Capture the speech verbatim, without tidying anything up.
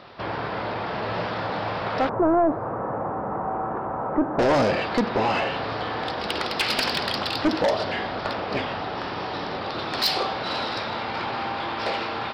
Douglas! Good boy, good boy. Good boy. Yeah.